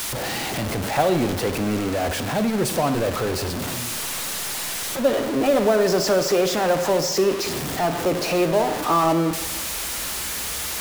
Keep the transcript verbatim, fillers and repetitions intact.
and compel you to take immediate action. How do you respond to that criticism? The Native Women's Association had a full seat at the table. Um,